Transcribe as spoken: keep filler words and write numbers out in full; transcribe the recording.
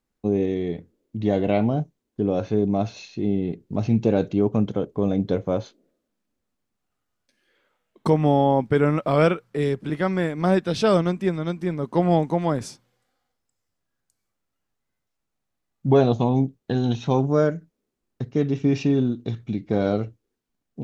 de diagrama que lo hace más, eh, más interactivo contra- con la interfaz. Como, pero no- a ver, eh, explícame más detallado, no entiendo, no entiendo. ¿Cómo, cómo es? Bueno, son el software, es que es difícil explicar